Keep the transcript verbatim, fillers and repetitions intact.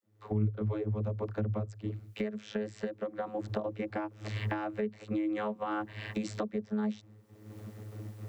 Kul, wojewoda podkarpacki. Pierwszy z programów to opieka wytchnieniowa i sto piętnaście